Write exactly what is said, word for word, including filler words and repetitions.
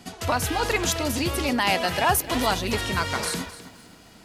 Посмотрим, что зрители на этот раз подложили в кинокассу.